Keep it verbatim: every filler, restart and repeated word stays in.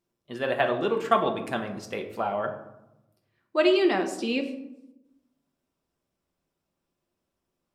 is that it had a little trouble becoming the state flower. What do you know, Steve?